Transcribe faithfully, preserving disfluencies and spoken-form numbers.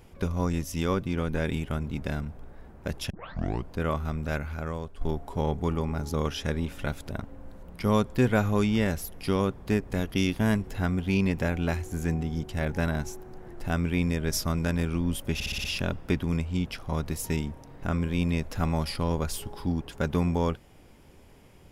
دههای زیادی را در ایران دیدم و چند را هم در هرات و کابل و مزار شریف رفتم. جاده رهایی است. جاده دقیقاً تمرین در لحظه زندگی کردن است. تمرین رساندن روز به شب بدون هیچ حادثه‌ای. تمرین تماشا و سکوت و دنبال